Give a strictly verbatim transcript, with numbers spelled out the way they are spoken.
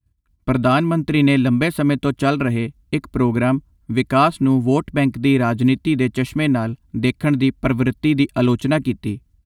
ਪ੍ਰਧਾਨ ਮੰਤਰੀ ਨੇ ਲੰਬੇ ਸਮੇਂ ਤੋਂ ਚੱਲ ਰਹੇ ਇੱਕ ਪ੍ਰੋਗਰਾਮ ਵਿਕਾਸ ਨੂੰ ਵੋਟ ਬੈਂਕ ਦੀ ਰਾਜਨੀਤੀ ਦੇ ਚਸ਼ਮੇ ਨਾਲ ਦੇਖਣ ਦੀ ਪ੍ਰਵਿਰਤੀ ਦੀ ਆਲੋਚਨਾ ਕੀਤੀ।